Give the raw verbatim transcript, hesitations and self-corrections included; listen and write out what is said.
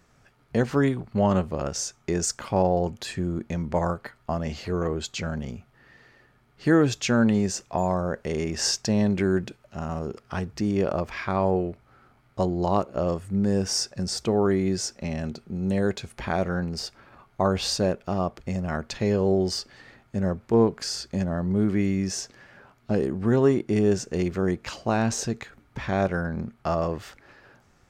Every one of us is called to embark on a hero's journey. Hero's journeys are a standard uh, idea of how a lot of myths and stories and narrative patterns are set up in our tales, in our books, in our movies. Uh, it really is a very classic pattern of